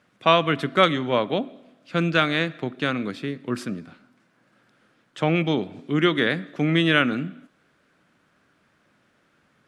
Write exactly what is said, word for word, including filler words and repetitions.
파업을 즉각 유보하고 현장에 복귀하는 것이 옳습니다. 정부, 의료계, 국민이라는